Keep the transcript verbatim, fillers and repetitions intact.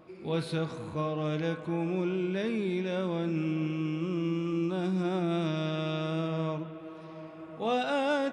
وسخر لكم الليل والنهار وآتاكم